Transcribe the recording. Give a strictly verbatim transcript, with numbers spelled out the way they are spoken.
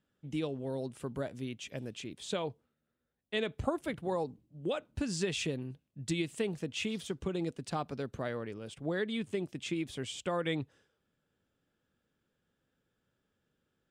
ideal world for Brett Veach and the Chiefs. So in a perfect world, what position do you think the Chiefs are putting at the top of their priority list? Where do you think the Chiefs are starting